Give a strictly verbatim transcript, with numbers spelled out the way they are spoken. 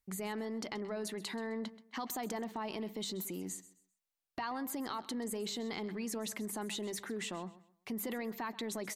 examined, and rows returned helps identify inefficiencies. Balancing optimization and resource consumption is crucial, considering factors like